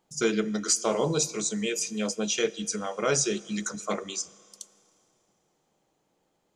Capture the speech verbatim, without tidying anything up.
Или многосторонность, разумеется, не означает единообразие или конформизм.